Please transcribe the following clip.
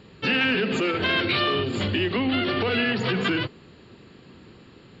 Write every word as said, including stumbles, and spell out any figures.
Деться, что сбегут по лестнице.